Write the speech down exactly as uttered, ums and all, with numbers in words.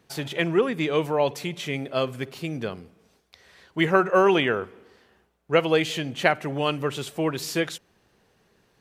and really the overall teaching of the kingdom. We heard earlier, Revelation chapter one, verses four to six,